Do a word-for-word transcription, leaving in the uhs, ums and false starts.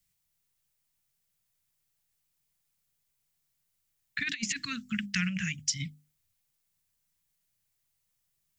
그래도 있을 거 그래도 나름 다 있지.